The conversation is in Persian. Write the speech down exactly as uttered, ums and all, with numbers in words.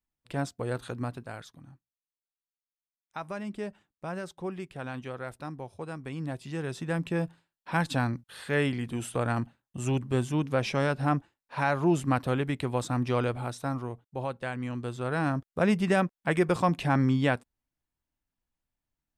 پادکست باید خدمت درس کنم. اول اینکه بعد از کلی کلنجار رفتم با خودم به این نتیجه رسیدم که هرچند خیلی دوست دارم زود به زود و شاید هم هر روز مطالبی که واسم جالب هستن رو باهات در میون بذارم، ولی دیدم اگه بخوام کمیت